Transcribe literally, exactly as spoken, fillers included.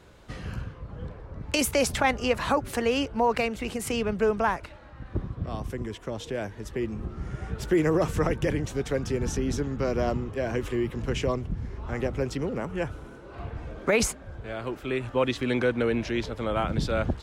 Is this twenty of hopefully more games we can see you in blue and black? Oh, fingers crossed, yeah. It's been it's been a rough ride getting to the twenty in a season, but um, yeah, hopefully we can push on and get plenty more now, yeah. Race? Yeah, hopefully. Body's feeling good, no injuries, nothing like that, and it's a